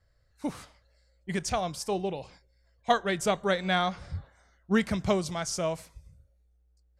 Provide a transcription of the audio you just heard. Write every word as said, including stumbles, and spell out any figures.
Whew. You can tell I'm still a little, heart rate's up right now. Recompose myself.